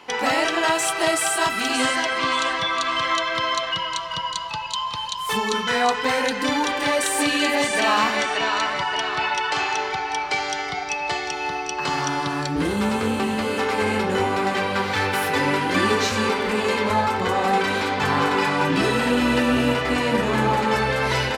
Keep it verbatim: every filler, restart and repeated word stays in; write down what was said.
Per la stessa via, furbe o perdute si vedrà. Amiche noi, felici prima o poi, amiche noi.